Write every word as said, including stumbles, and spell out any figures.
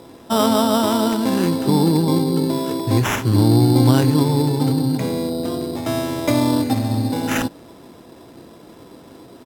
Весну мою